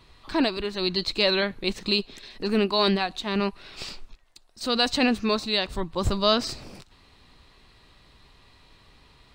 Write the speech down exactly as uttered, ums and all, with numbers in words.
kind of videos that we did together, basically, is gonna go on that channel. So that channel is mostly like for both of us.